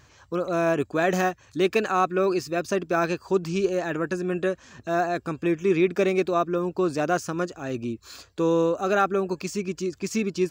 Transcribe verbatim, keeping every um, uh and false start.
Required है, लेकिन आप लोग इस वेबसाइट पे आके ख़ुद ही एडवर्टाइजमेंट कम्प्लीटली रीड करेंगे तो आप लोगों को ज़्यादा समझ आएगी। तो अगर आप लोगों को किसी की चीज़ किसी भी चीज़